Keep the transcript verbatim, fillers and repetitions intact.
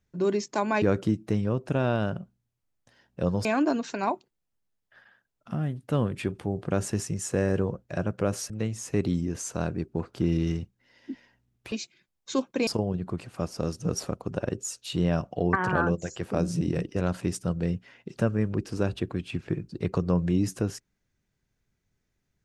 Dores tá uma Pior que tem outra. Eu não. lenda no final. Ah, então, tipo, pra ser sincero, era pra ser nem seria, sabe? Porque Mas surpreende. sou o único que faço as duas faculdades. Tinha outra Ah, aluna que sim. fazia e ela fez também. E também muitos artigos de economistas